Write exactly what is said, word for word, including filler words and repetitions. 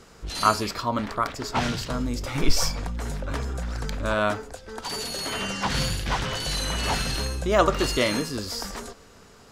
as is common practice, I understand, these days. uh, but yeah, look at this game. This is